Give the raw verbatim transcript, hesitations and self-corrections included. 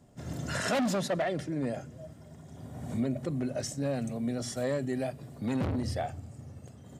خمسة وسبعين بالمئة من طب الأسنان ومن الصيادلة من النساء.